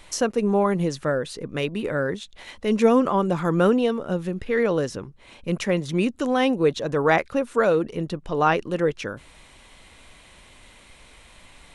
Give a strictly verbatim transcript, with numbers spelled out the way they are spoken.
something more in his verse, it may be urged, than drone on the harmonium of imperialism and transmute the language of the Ratcliffe Road into polite literature.